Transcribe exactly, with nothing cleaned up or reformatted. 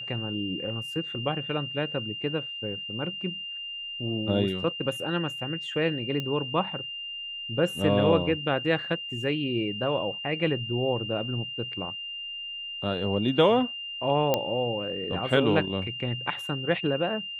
كان ال- انا الصيد في البحر فعلا طلعت قبل كده في في مركب ايوه. واصطدت، بس انا ما استعملتش شويه ان جالي دوار بحر. بس اللي هو جيت اه. بعديها خدت زي دواء او حاجه للدوار ده قبل ما بتطلع. أيوة. هو ليه دواء؟ اه اه، طب عاوز حلو اقول لك والله. كانت احسن رحله بقى.